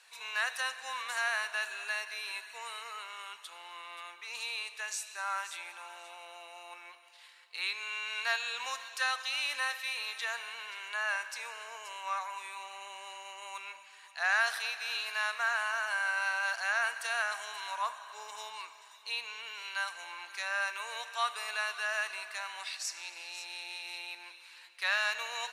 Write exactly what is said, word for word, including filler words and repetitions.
فتنتكم هذا الذي كنتم به تستعجلون إن المتقين في جنات وعيون آخذين ما آتاهم ربهم إنهم كانوا قبل ذلك محسنين كانوا